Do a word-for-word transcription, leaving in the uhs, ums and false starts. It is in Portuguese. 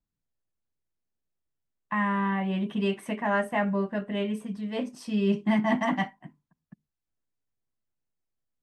Ah, e ele queria que você calasse a boca para ele se divertir.